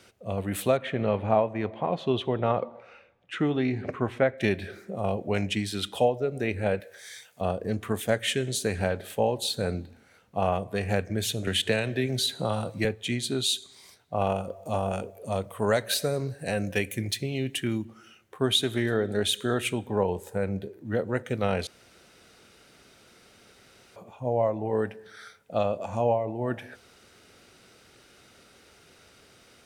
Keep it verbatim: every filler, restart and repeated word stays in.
a reflection of how the apostles were not truly perfected uh, when Jesus called them. They had uh, imperfections, they had faults, and uh, they had misunderstandings, uh, yet Jesus uh, uh, uh, corrects them, and they continue to persevere in their spiritual growth and re- recognize how our Lord, uh, how our Lord